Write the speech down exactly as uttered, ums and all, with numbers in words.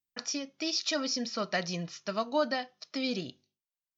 тысяча восемьсот одиннадцатого года в Твери.